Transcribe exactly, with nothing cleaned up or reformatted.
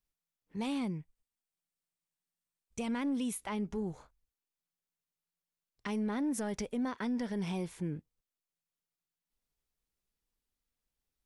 Man. Der Mann liest ein Buch. Ein Mann sollte immer anderen helfen.